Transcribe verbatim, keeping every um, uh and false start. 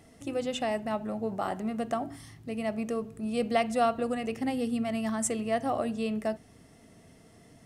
की वजह शायद मैं आप लोगों को बाद में बताऊं, लेकिन अभी तो ये ब्लैक जो आप लोगों ने देखा ना, यही मैंने यहाँ से लिया था और ये इनका